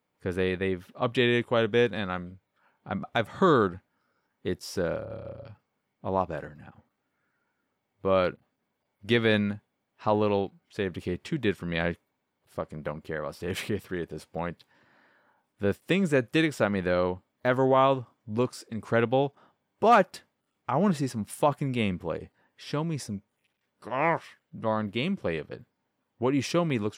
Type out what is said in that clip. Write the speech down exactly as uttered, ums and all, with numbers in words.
because they they've updated it quite a bit, and I'm I'm I've heard it's uh, a lot better now. But given how little State of Decay two did for me, I fucking don't care about State of Decay three at this point. The things that did excite me though, Everwild looks incredible, but I want to see some fucking gameplay. Show me some gosh darn gameplay of it. What you show me looks